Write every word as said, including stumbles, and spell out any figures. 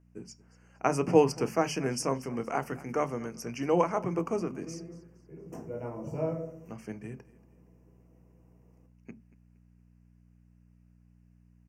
as opposed to fashioning something with African governments. And do you know what happened because of this? Nothing did.